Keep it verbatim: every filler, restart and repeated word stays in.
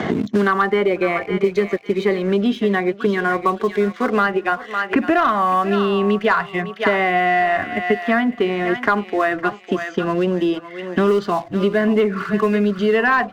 una materia che è intelligenza artificiale in medicina, che quindi è una roba un po' più informatica, che però mi, mi piace, cioè effettivamente il campo è vastissimo, quindi non lo so, dipende come mi girerà.